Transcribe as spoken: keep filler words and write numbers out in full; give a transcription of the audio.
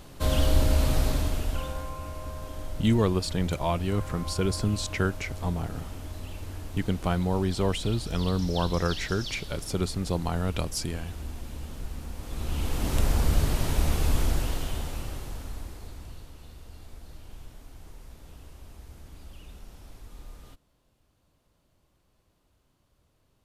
You are listening to audio from Citizens Church Elmira. You can find more resources and learn more about our church at citizens elmira dot c a.